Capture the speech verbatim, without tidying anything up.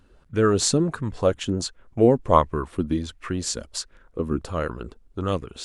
There are some complexions more proper for these precepts of retirement than others.